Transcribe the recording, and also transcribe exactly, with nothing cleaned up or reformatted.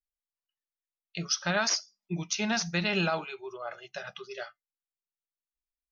Euskaraz gutxienez bere lau liburu argitaratu dira.